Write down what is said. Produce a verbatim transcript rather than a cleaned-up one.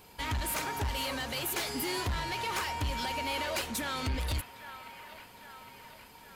I have a summer party in my basement. Do I make your heart beat like an eight oh eight drum?